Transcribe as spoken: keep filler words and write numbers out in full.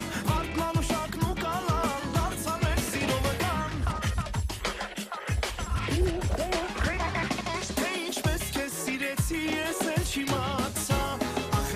Atmamış aklı kalan, dansan esir olakan. Hiç bez kesiretiye seçim atsa.